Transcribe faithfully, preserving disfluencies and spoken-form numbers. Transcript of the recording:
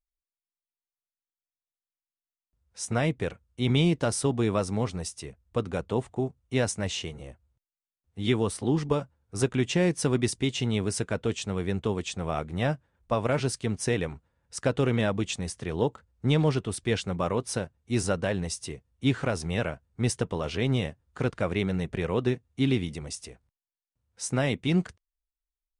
Снайпер имеет особые возможности, подготовку и оснащение. Его служба заключается в обеспечении высокоточного винтовочного огня по вражеским целям, с которыми обычный стрелок не может успешно бороться из-за дальности, их размера, местоположения, кратковременной природы или видимости. Снайпинг